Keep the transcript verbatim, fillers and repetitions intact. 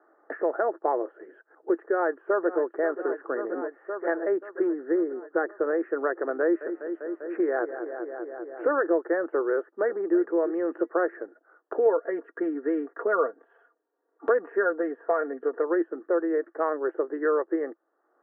national health policies, which guide cervical cancer screening and H P V vaccination recommendations. She added, cervical cancer risk may be due to immune suppression, poor H P V clearance. Fred shared these findings at the recent thirty-eighth Congress of the European